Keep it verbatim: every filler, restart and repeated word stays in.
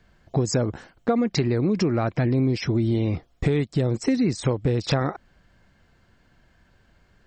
Gozab Kamatile Mujula Talimi Shuyin, Pe Jiang Siri Sobe Chang